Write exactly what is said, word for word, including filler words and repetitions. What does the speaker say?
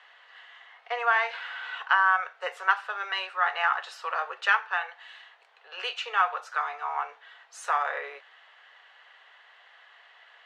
Anyway, um, that's enough for me right now. I just thought I would jump in, let you know what's going on. So